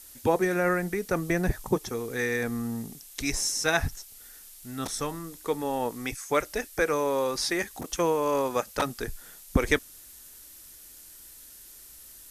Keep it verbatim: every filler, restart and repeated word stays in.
Pop y el R and B también escucho. Em, quizás no son como mis fuertes, pero sí escucho bastante. Por ejemplo,